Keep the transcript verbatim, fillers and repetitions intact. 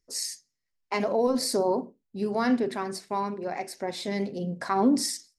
And also, you want to transform your expression in counts